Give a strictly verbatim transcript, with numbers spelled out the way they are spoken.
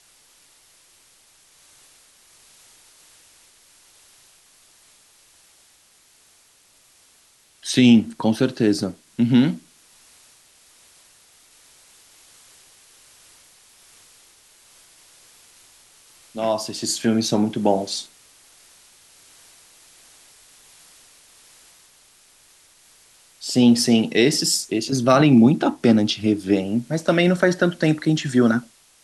Sim, com certeza. Uhum. Nossa, esses filmes são muito bons. Sim, sim. Esses, esses valem muito a pena de rever, hein? Mas também não faz tanto tempo que a gente viu, né?